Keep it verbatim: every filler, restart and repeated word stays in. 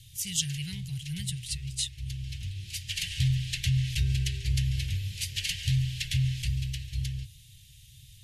Sježelivam Gordana Đurđević.